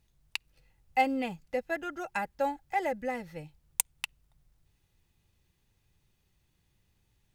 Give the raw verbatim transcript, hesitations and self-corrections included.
ene, teƒeɖoɖo atɔ̃, ele blaeve.